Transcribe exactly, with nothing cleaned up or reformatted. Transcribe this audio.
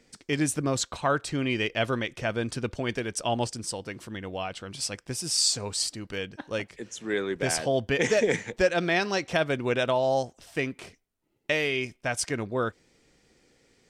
It is the most cartoony they ever make Kevin, to the point that it's almost insulting for me to watch, where I'm just like, this is so stupid. Like, it's really bad. This whole bit that, that a man like Kevin would at all think, A, that's going to work.